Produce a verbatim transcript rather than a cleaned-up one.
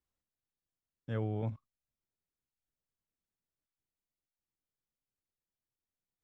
Jo.